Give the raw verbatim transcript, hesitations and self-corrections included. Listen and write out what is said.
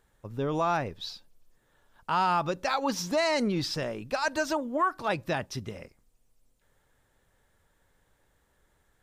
of their lives. Ah, but that was then, you say. God doesn't work like that today.